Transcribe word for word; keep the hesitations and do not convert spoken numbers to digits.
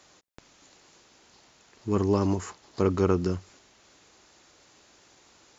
варламов про города